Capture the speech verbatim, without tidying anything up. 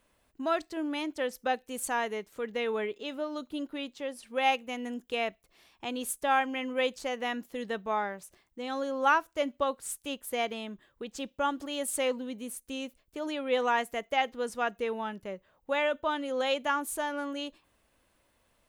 More tormentors Buck decided, for they were evil-looking creatures, ragged and unkempt, and he stormed and raged at them through the bars. They only laughed and poked sticks at him, which he promptly assailed with his teeth till he realized that that was what they wanted, whereupon he lay down sullenly